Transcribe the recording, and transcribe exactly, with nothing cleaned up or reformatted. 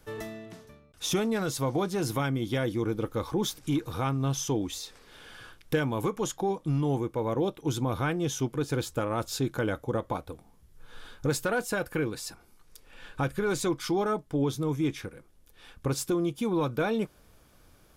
Сёння на Свабодзе з вами я, Юрый Дракахруст і Ганна Соусь. Тэма выпуску – новы паварот у змаганні супраць рэстарацыі каля курапатаў. Рэстарацыя адкрылася. Адкрылася учора позна ўвечары. Прадстаўнікі ўладальнік